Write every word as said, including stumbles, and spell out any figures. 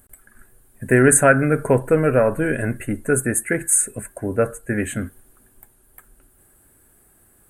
They reside in the Kota Meradu and Pitas districts of Kudat Division.